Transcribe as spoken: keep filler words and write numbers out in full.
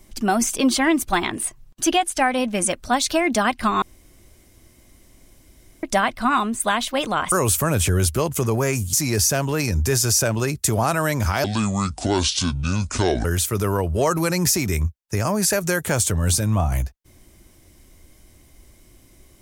most insurance plans. To get started, visit plushcare.com dot com slash weight loss. Burrow's furniture is built for the way you see assembly and disassembly to honoring highly requested new colors for their award-winning seating. They always have their customers in mind.